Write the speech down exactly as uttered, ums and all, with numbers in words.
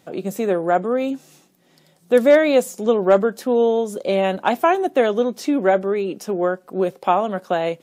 You can see they're rubbery. They're various little rubber tools, and I find that they're a little too rubbery to work with polymer clay.